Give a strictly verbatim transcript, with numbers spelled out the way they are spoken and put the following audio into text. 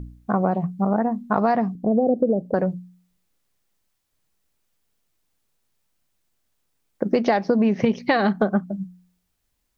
आवारा आवारा आवारा आवारा पे लॉक करो। तो फिर चार सौ बीस है क्या?